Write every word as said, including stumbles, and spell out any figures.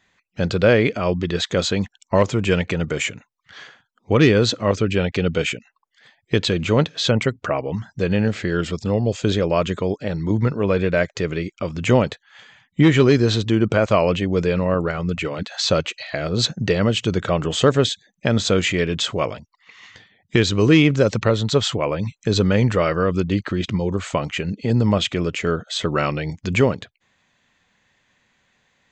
and today I'll be discussing arthrogenic inhibition. What is arthrogenic inhibition? It's a joint-centric problem that interferes with normal physiological and movement-related activity of the joint. Usually this is due to pathology within or around the joint, such as damage to the chondral surface and associated swelling. It is believed that the presence of swelling is a main driver of the decreased motor function in the musculature surrounding the joint.